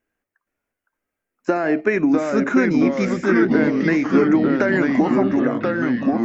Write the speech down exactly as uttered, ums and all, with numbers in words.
在贝鲁斯科尼第四任内阁中担任国防部长。